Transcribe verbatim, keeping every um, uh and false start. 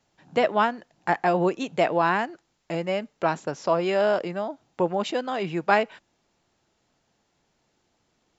that one I I will eat that one, and then plus the soya, you know promotion lor. If you buy